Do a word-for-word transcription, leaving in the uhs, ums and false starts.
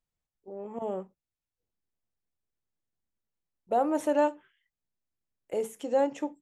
Oha. Ben mesela eskiden çok